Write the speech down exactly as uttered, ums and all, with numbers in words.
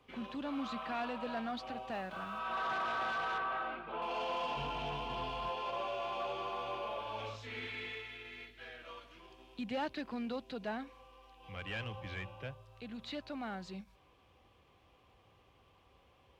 Cultura musicale della nostra terra. Ideato e condotto da Mariano Pisetta e Lucia Tomasi.